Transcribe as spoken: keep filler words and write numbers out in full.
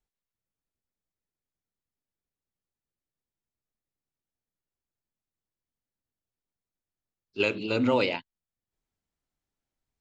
Lớn lớn rồi à?